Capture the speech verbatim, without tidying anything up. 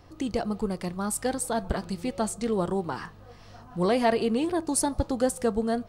tidak menggunakan masker saat beraktivitas di luar rumah. Mulai hari ini, ratusan petugas gabungan